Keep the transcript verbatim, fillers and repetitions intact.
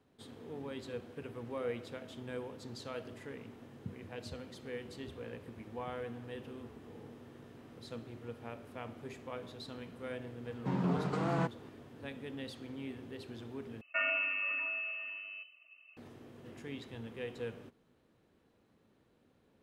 It's always a bit of a worry to actually know what's inside the tree. We've had some experiences where there could be wire in the middle, or some people have had, found push pipes or something growing in the middle of the Thank goodness we knew that this was a woodland. The tree's going to go to